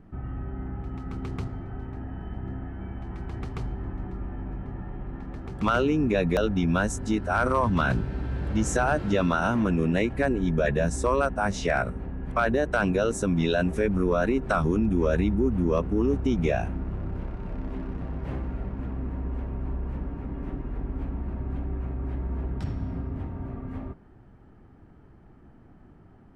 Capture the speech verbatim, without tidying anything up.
Maling gagal di Masjid Ar-Rahman. Di saat jamaah menunaikan ibadah sholat Asyar pada tanggal sembilan Februari tahun dua ribu dua puluh tiga.